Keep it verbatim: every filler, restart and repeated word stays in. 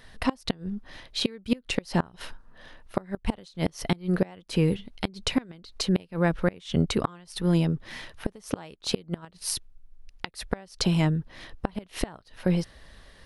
Custom, she rebuked herself for her pettishness and ingratitude, and determined to make a reparation to honest William for the slight she had not expressed to him, but had felt for his